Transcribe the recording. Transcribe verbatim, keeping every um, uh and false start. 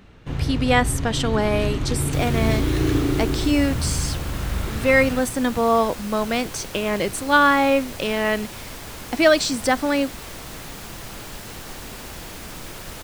P B S special way, just in a, a cute, very listenable moment, and it's live, and I feel like she's definitely